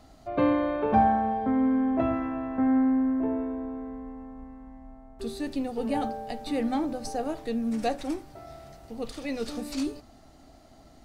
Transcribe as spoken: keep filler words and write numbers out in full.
Tous ceux qui nous regardent actuellement doivent savoir que nous nous battons pour retrouver notre fille.